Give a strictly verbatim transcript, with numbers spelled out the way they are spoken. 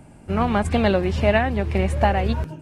No, más que me lo dijeran, yo quería estar ahí.